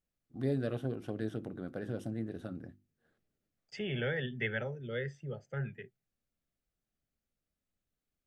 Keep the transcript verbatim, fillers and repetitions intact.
Voy a indagar sobre, sobre eso porque me parece bastante interesante. Sí, lo es, de verdad lo es y bastante.